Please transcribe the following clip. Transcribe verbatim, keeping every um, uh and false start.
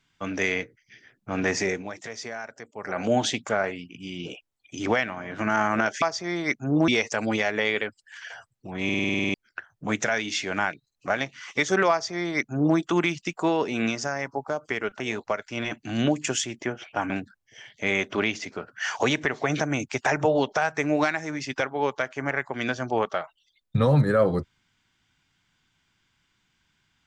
donde, donde se muestra ese arte por la música y, y, y bueno, es una, una fase muy fiesta, muy alegre, muy, muy tradicional, ¿vale? Eso lo hace muy turístico en esa época, pero Valledupar tiene muchos sitios también eh, turísticos. Oye, pero cuéntame, ¿qué tal Bogotá? Tengo ganas de visitar Bogotá. ¿Qué me recomiendas en Bogotá? No, mira, Bogotá